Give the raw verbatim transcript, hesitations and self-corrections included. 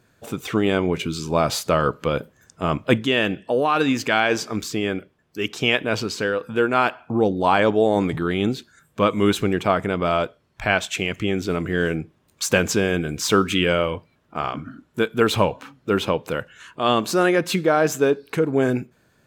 at three M, which was his last start. But um, again, a lot of these guys I'm seeing, they can't necessarily, they're not reliable on the greens. But Moose, when you're talking about past champions, and I'm hearing Stenson and Sergio, um, th- there's hope. There's hope there. Um, so then I got two guys that could win.